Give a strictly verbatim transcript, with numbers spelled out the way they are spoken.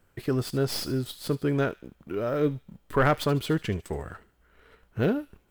ridiculousness is something that uh, perhaps I'm searching for. Huh?